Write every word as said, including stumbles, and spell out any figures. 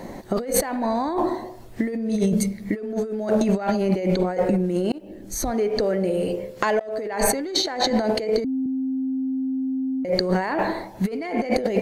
Récemment, le M I D, le Mouvement ivoirien des droits humains, s'en étonnait, alors que la cellule chargée d'enquête électorale venait d'être